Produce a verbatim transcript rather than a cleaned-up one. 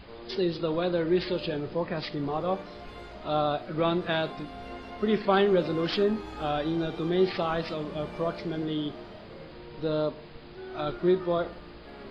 This is the weather research and forecasting model, uh, run at pretty fine resolution uh, in a domain size of approximately the uh, grid